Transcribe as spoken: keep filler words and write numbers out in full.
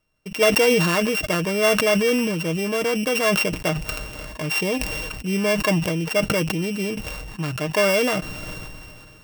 तितल्याच्याही हा दिसता गोंयाक लागून म्हजो विमो रद्द जावंक शकता अशें विमो कंपनीच्या प्रतिनिधीन म्हाका कळयलां.